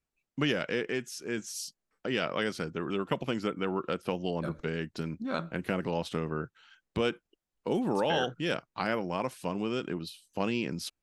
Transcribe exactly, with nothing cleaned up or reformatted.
but yeah, it, it's it's yeah, like I said, there, there were a couple things that there were that felt a little yeah. underbaked and yeah. and kind of glossed over. But overall, yeah, I had a lot of fun with it. It was funny and